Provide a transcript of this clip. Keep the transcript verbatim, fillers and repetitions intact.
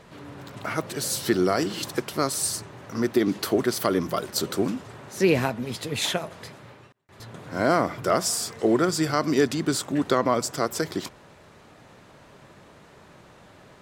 Hat es vielleicht etwas mit dem Todesfall im Wald zu tun? Sie haben mich durchschaut. Ja, das oder Sie haben Ihr Diebesgut damals tatsächlich